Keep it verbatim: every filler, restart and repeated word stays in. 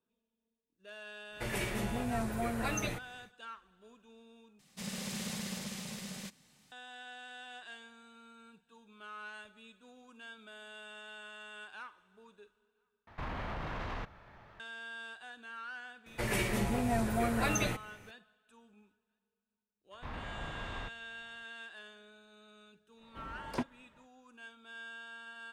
تعبدون أنتم عابدون ما أعبد أنا عابد ما عبدتم وما أنتم عابدون ما